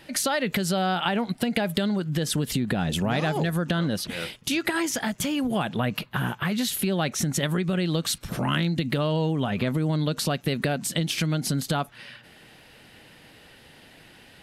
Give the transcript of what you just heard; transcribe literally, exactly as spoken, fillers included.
Excited because uh, I don't think I've done with this with you guys, right? No. I've never done this. Yeah. Do you guys, I uh, tell you what, like, uh, I just feel like since everybody looks primed to go, like everyone looks like they've got instruments and stuff,